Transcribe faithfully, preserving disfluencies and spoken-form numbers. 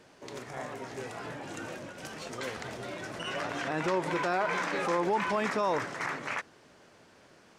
And over the bar for a one point all.